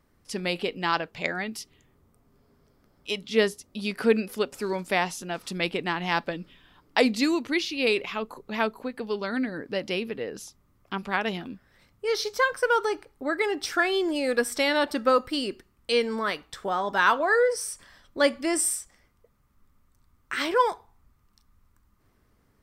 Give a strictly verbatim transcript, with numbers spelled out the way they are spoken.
to make it not apparent. It just, you couldn't flip through them fast enough to make it not happen. I do appreciate how how quick of a learner that David is. I'm proud of him. Yeah, she talks about, like, we're going to train you to stand up to Bo Peep in, like, twelve hours. Like, this, I don't,